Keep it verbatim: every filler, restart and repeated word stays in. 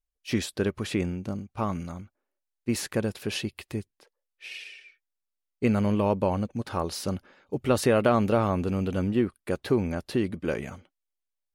kysste det på kinden, pannan, viskade ett försiktigt shh, innan hon la barnet mot halsen och placerade andra handen under den mjuka, tunga tygblöjan.